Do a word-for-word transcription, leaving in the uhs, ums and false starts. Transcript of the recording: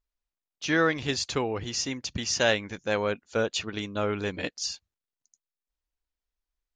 During his tour he seemed to be saying that there were virtually no limits.